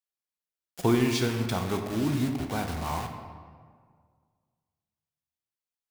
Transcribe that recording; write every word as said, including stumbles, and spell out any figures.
浑身长着古里古怪的毛。